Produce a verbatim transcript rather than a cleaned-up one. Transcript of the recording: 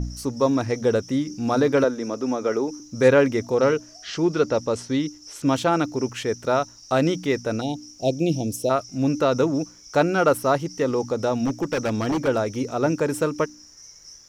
ಸುಬ್ಬಮ್ಮ ಹೆಗ್ಗಡತಿ, ಮಲೆಗಳಲ್ಲಿ ಮದುಮಗಳು, ಬೆರಳ್ಗೆ ಕೊರಳ್, ಶೂದ್ರ ತಪಸ್ವಿ, ಸ್ಮಶಾನ ಕುರುಕ್ಷೇತ್ರ, ಅನಿಕೇತನ, ಅಗ್ನಿಹಂಸ ಮುಂತಾದವು ಕನ್ನಡ ಸಾಹಿತ್ಯ ಲೋಕದ ಮುಕುಟದ ಮಣಿಗಳಾಗಿ ಅಲಂಕರಿಸಲ್ಪಟ್ಟ